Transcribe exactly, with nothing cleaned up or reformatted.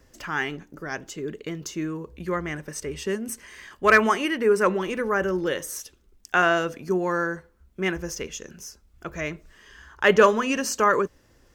tying gratitude into your manifestations, what I want you to do is I want you to write a list of your manifestations, okay? I don't want you to start with